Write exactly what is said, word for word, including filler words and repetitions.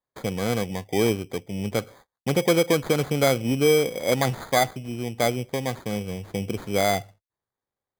semana, alguma coisa, tô com muita, muita coisa acontecendo assim da vida, é mais fácil de juntar as informações, né? Sem precisar